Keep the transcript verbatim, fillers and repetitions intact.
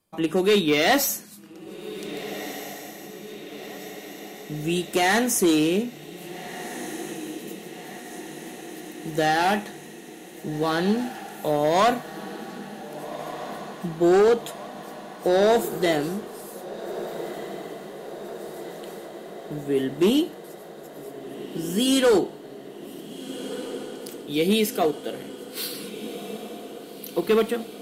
लिखोगे yes we can say that one और both of them will be zero. यही इसका उत्तर है। ओके बच्चों।